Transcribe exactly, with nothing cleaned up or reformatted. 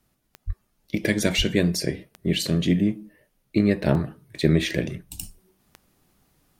I tak zawsze więcej, niż sądzili, i nie tam, gdzie myśleli.